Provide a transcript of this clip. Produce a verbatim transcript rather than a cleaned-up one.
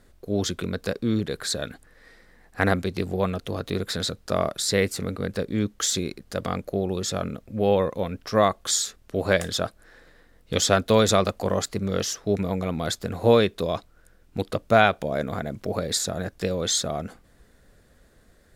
kuusikymmentäyhdeksän. Hänhän piti vuonna tuhatyhdeksänsataaseitsemänkymmentäyksi tämän kuuluisan War on Drugs -puheensa, jossa hän toisaalta korosti myös huumeongelmaisten hoitoa, mutta pääpaino hänen puheissaan ja teoissaan